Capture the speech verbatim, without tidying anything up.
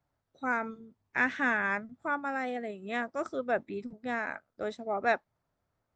ความ อาหาร ความอะไร อะไรอย่างเงี้ย ก็คือแบบดีทุกอย่าง โดยเฉพาะแบบ